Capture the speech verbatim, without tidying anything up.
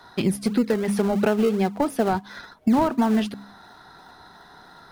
институтами самоуправления Косово норма между